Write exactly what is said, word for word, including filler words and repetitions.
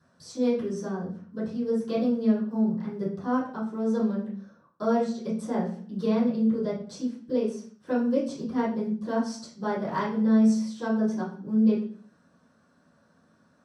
straight resolve. But he was getting near home, and the thought of Rosamond urged itself again into that chief place from which it had been thrust by the agonized struggles of wounded